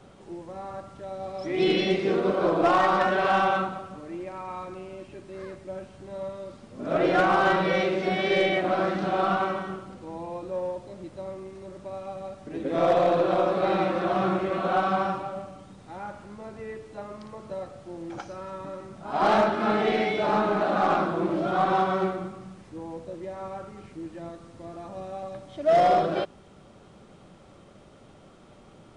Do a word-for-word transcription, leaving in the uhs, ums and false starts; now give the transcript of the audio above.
उवाच श्रीशुक उवाच तुर्यानेषु ते प्रश्न तुर्यानेषु ते प्रश्न को लोकहितं नृपा को लोकहितं नृपा आत्मदीप्तं मतः पुंसाम् आत्मदीप्तं मतः पुंसाम् श्रोतव्यादिषु जगपरः श्रोत